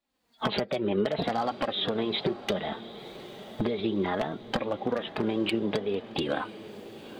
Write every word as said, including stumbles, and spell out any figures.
El setè membre serà la persona instructora, designada per la corresponent junta directiva.